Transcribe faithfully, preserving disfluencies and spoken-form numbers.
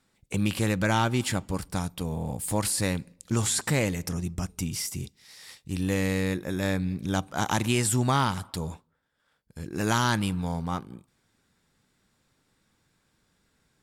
E Michele Bravi ci ha portato forse lo scheletro di Battisti, il, il, la, ha riesumato l'animo, ma